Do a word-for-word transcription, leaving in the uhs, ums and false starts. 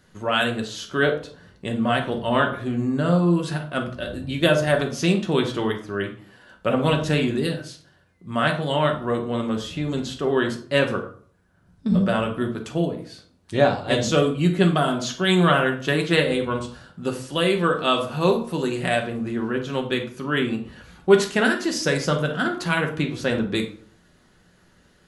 writing a script in Michael Arndt, who knows how, uh, you guys haven't seen Toy Story three, but I'm going to tell you this. Michael Arndt wrote one of the most human stories ever mm-hmm. about a group of toys. Yeah. And, and so you combine screenwriter J J Abrams, the flavor of hopefully having the original Big Three, which, can I just say something? I'm tired of people saying the Big